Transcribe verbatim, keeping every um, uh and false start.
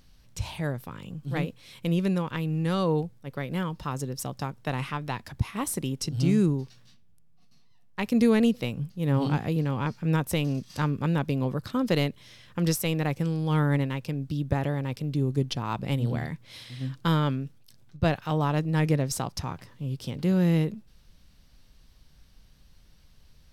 terrifying, mm-hmm. right? And even though I know, like right now, positive self-talk, that I have that capacity to mm-hmm. do, I can do anything, you know, mm-hmm. I, you know, I, I'm not saying I'm, I'm not being overconfident. I'm just saying that I can learn and I can be better and I can do a good job anywhere. Mm-hmm. Um, but a lot of negative self-talk, you can't do it.